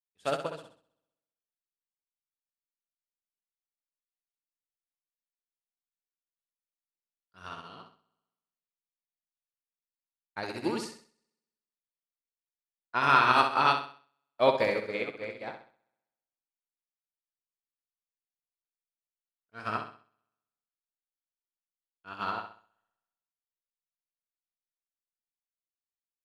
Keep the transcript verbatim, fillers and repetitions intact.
¿Sabes cuáles son? Ajá. Agridulce. Ajá, ajá. Ok, ok, ok, ya. Ajá. Ajá.